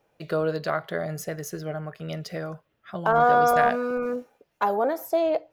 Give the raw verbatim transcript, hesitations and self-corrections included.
go to the doctor and say, this is what I'm looking into? How long ago um, was that? I want to say